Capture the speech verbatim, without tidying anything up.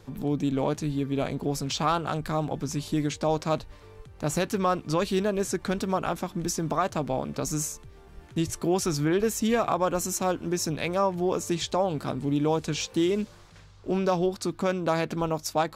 wo die Leute hier wieder in großen Scharen ankamen, ob es sich hier gestaut hat. Das hätte man, solche Hindernisse könnte man einfach ein bisschen breiter bauen. Das ist nichts Großes Wildes hier, aber das ist halt ein bisschen enger, wo es sich stauen kann, wo die Leute stehen, um da hoch zu können. Da hätte man noch zwei